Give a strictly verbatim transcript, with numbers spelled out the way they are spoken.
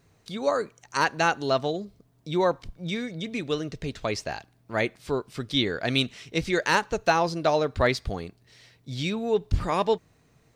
you are at that level, you are you you'd be willing to pay twice that, right? For for gear. I mean, if you're at the one thousand dollars price point, you will probably